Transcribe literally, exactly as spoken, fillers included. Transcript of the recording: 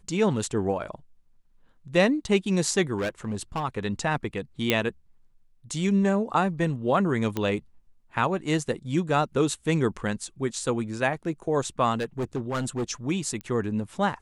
"Deal, Mister Royal." Then, taking a cigarette from his pocket and tapping it, he added, "Do you know, I've been wondering of late how it is that you got those fingerprints which so exactly corresponded with the ones which we secured in the flat.